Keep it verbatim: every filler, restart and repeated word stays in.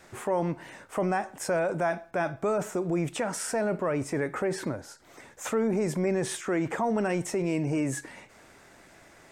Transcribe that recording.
From, from that, uh, that, that birth that we've just celebrated at Christmas, through his ministry culminating in his